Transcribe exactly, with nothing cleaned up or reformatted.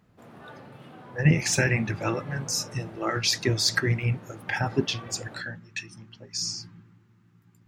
Many exciting developments in large-scale screening of pathogens are currently taking place.